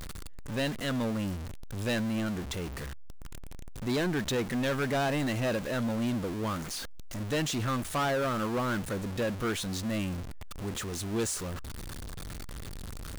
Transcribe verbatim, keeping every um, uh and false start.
then Emmeline, then The Undertaker. The Undertaker never got in ahead of Emmeline but once, and then she hung fire on a rhyme for the dead person's name, which was Whistler.